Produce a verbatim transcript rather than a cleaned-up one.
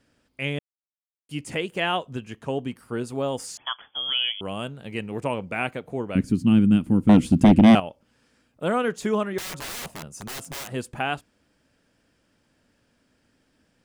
And you take out the Jacoby Criswell run. Again, we're talking backup quarterback, so it's not even that far-fetched to take it out. They're under two hundred yards of offense, and that's not his pass.